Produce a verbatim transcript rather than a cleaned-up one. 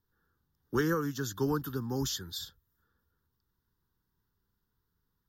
Where are you just going through the motions?